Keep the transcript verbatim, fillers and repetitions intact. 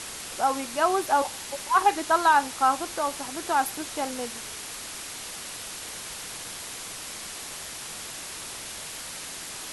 او يتجوز، او واحد يطلع خطيبته او صاحبته على السوشيال ميديا.